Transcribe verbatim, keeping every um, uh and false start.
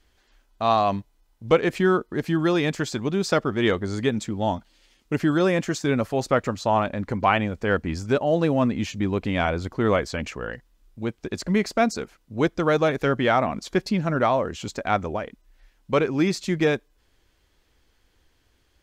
Um, but if you're, if you're really interested, we'll do a separate video because it's getting too long. But if you're really interested in a full spectrum sauna and combining the therapies, the only one that you should be looking at is a Clearlight Sanctuary. With the, it's going to be expensive with the red light therapy add-on. It's fifteen hundred dollars just to add the light, but at least you get